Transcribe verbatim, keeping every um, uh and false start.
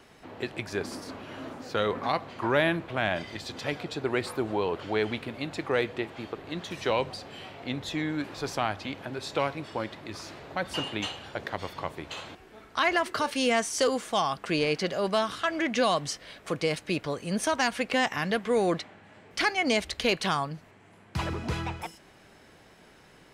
It exists. So our grand plan is to take it to the rest of the world, where we can integrate deaf people into jobs, into society, and the starting point is quite simply a cup of coffee. I Love Coffee has so far created over one hundred jobs for deaf people in South Africa and abroad. Tanya Neft, Cape Town.